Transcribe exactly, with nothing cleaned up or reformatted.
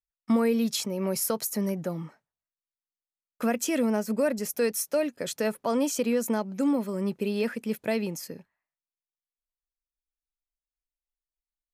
Мой личный, мой собственный дом. Квартиры у нас в городе стоят столько, что я вполне серьезно обдумывала, не переехать ли в провинцию.